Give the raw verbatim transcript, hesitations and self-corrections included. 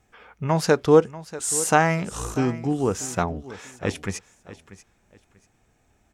Num setor sem regulação. As principais